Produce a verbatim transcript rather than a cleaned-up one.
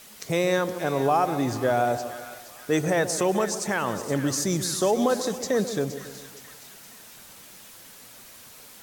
Cam and a lot of these guys, they've had so much talent and received so much attention